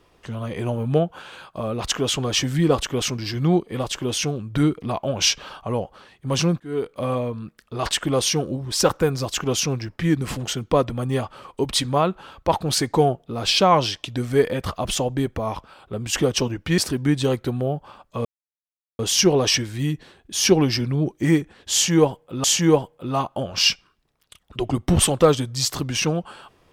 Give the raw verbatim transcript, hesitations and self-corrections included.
Il y en a énormément. Euh, l'articulation de la cheville, l'articulation du genou et l'articulation de la hanche. Alors, imaginons que euh, l'articulation ou certaines articulations du pied ne fonctionnent pas de manière optimale. Par conséquent, la charge qui devait être absorbée par la musculature du pied est distribuée directement euh, sur la cheville, sur le genou et sur la, sur la hanche. Donc, le pourcentage de distribution